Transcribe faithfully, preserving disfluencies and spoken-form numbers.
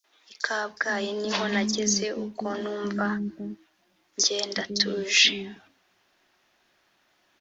i Kabgayi niho nageze ubwo numva njye ndatuje